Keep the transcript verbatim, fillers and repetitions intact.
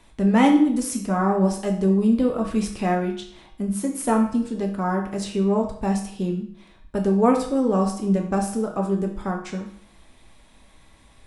The man with the cigar was at the window of his carriage and said something to the guard as he rolled past him, but the words were lost in the bustle of the departure.